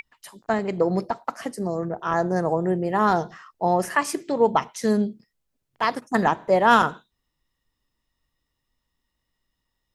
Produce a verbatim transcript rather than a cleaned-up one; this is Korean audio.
적당하게 너무 딱딱하지 않은 얼음이랑 어, 사십 도로 맞춘 따뜻한 라떼랑